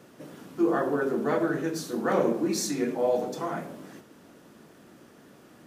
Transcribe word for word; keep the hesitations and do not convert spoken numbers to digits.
who are where the rubber hits the road, we see it all the time.